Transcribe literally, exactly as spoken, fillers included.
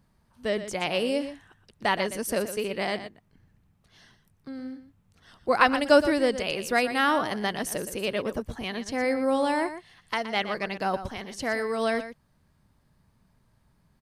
the, the day, day that, that is associated. associated. Mm. Where I'm going to go through the days right now and then associate it with a planetary ruler. And then we're going to go planetary ruler